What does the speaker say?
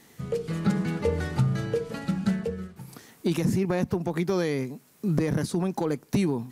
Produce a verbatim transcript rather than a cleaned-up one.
Y que sirva esto un poquito de, de resumen colectivo.